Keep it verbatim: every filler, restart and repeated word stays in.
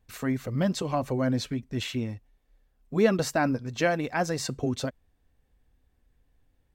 free for Mental Health Awareness Week this year. We understand that the journey as a supporter